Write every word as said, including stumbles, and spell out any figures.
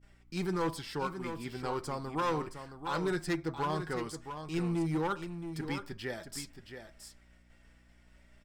Even though it's a short even week, though even, though it's on the road, it's on the road, I'm going to take the Broncos, take the Broncos in New York, in New York to beat the Jets. To beat the Jets.